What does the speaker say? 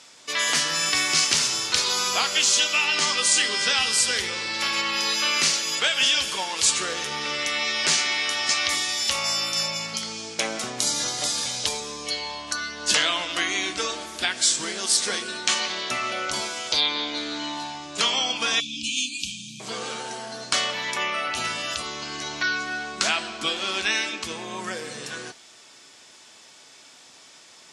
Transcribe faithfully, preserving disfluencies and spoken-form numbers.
I can ship out on the sea without a sail. Baby, you've gone astray. Tell me the facts real straight. Don't make me rapid and glory.